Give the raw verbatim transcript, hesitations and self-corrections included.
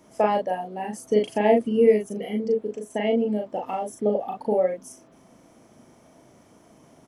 Fada lasted five years and ended with the signing of the Oslo Accords.